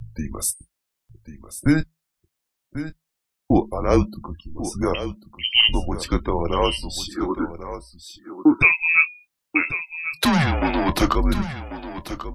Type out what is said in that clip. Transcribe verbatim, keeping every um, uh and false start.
っています。っています。で、で、を洗うと書きますが、この持ち方を表す仕様で、というものを高める。